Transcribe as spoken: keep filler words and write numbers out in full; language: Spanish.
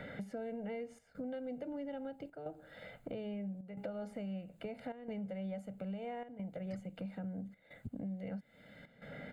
Son, es un ambiente muy dramático, eh, de todos se quejan, entre ellas se pelean, entre ellas se quejan de...